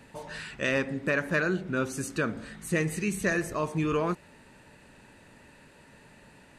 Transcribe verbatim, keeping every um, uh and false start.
Uh, peripheral nerve system, sensory cells of neurons